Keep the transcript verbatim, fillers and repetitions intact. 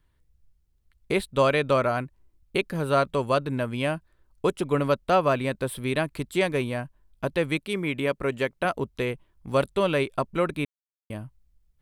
ਇਸ ਦੌਰੇ ਦੌਰਾਨ ਇੱਕ ਹਜ਼ਾਰ ਤੋਂ ਵੱਧ ਨਵੀਆਂ, ਉੱਚ ਗੁਣਵੱਤਾ ਵਾਲੀਆਂ ਤਸਵੀਰਾਂ ਖਿੱਚੀਆਂ ਗਈਆਂ ਅਤੇ ਵਿਕੀਮੀਡੀਆ ਪ੍ਰੋਜੈਕਟਾਂ ਉੱਤੇ ਵਰਤੋਂ ਲਈ ਅਪਲੋਡ ਕੀਤੀਆਂ ਗਈਆਂ।